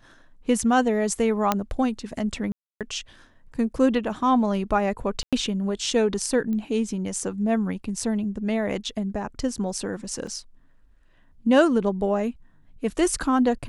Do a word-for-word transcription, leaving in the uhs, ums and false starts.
His mother, as they were on the point of entering church, concluded a homily by a quotation which showed a certain haziness of memory concerning the marriage and baptismal services. "No, little boy, if this conduct